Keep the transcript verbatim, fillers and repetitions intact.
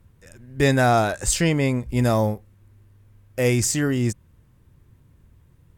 been uh, streaming, you know, a series